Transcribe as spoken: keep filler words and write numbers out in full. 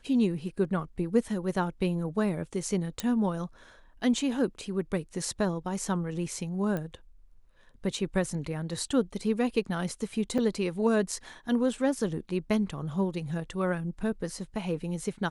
He knew he could not be with her without being aware of this inner turmoil, and she hoped he would break the spell by some releasing word. But she presently understood that he recognized the futility of words, and was resolutely bent on holding her to her own purpose of behaving as if nothing